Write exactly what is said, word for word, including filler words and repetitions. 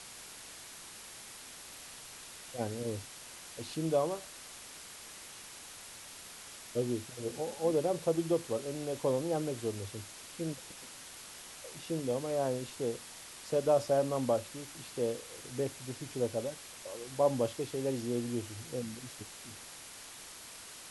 Yani evet. E şimdi ama tabii, tabii. O, o dönem tabildot var. Enine konanı yenmek zorundasın. Şimdi şimdi ama yani işte Seda Sayan'dan başlayıp işte Back to the Future'a kadar bambaşka şeyler izleyebiliyorsun. Hem de istediğin.